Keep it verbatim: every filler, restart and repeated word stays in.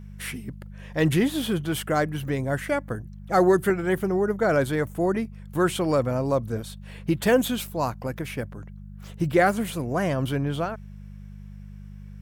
sheep, and Jesus is described as being our shepherd. Our word for today from the Word of God, Isaiah forty, verse eleven. I love this. He tends his flock like a shepherd. He gathers the lambs in his arms.